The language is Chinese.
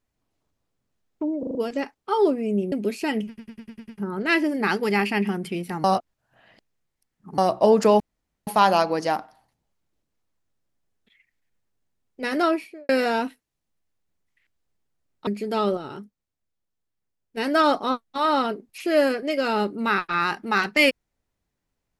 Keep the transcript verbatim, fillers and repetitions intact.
中国在奥运里面不擅长，那是哪个国家擅长体育项目？呃呃，欧洲发达国家。难道是？我知道了，难道哦哦是那个马马背？